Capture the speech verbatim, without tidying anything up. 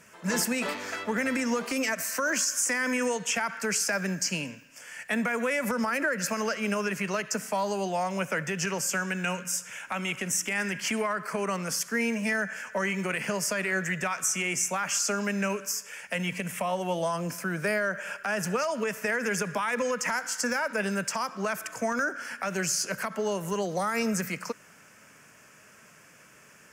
This week, we're going to be looking at First Samuel chapter seventeen. And by way of reminder, I just want to let you know that if you'd like to follow along with our digital sermon notes, um, you can scan the Q R code on the screen here, or you can go to hillsideairdrie.ca slash sermon notes, and you can follow along through there. As well with there, there's a Bible attached to that, that in the top left corner, uh, there's a couple of little lines. If you click